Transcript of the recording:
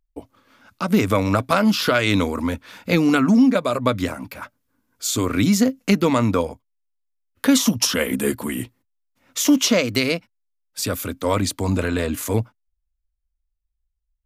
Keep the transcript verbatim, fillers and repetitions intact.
Aveva una pancia enorme e una lunga barba bianca. Sorrise e domandò: «Che succede qui?» «Succede?» si affrettò a rispondere l'elfo,